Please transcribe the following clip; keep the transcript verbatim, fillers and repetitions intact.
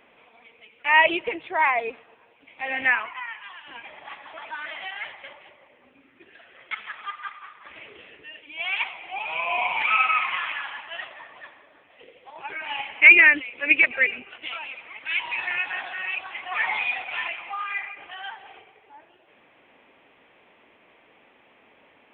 Uh, you can try. I don't know. Hang on, let me get Brittany.